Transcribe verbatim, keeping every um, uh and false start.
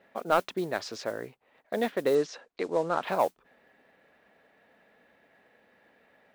ought not to be necessary, and if it is, it will not help.